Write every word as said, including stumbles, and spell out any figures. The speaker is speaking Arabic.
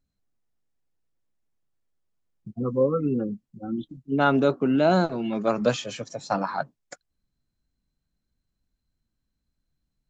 انا بقول لك يعني بشوف النعم ده كلها وما برضاش اشوف نفسي على حد.